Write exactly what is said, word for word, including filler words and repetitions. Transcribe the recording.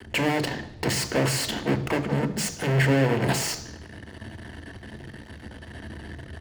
Dread, disgust, repugnance, and dreariness.